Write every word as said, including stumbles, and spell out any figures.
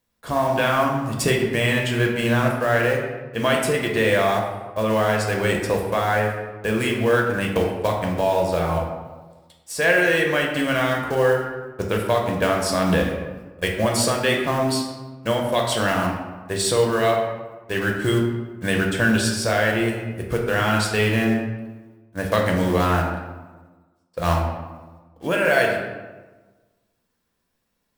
calm down. They take advantage of it being on a Friday. They might take a day off. Otherwise, they wait till five. They leave work and they go fucking balls out. Saturday, they might do an encore, but they're fucking done Sunday. Like, once Sunday comes, no one fucks around. They sober up, they recoup, and they return to society. They put their honest date in, and they fucking move on. So, what did I do?